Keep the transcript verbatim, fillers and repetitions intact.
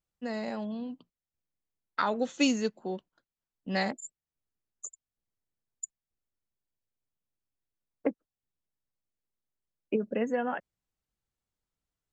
né? Um, algo físico, né? E o preço é